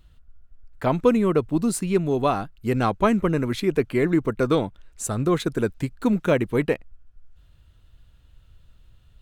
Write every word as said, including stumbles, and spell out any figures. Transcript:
கம்பெனியோட புது சிஎம்ஓவா என்ன அப்பாயிண்ட் பண்ணுன விஷயத்த கேள்விப்பட்டதும் சந்தோஷத்துல திக்குமுக்காடிப் போயிட்டேன்.